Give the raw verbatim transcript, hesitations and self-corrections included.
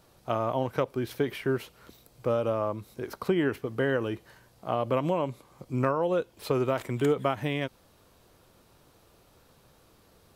uh, on a couple of these fixtures, but um, it clears but barely. Uh, but I'm going to knurl it so that I can do it by hand.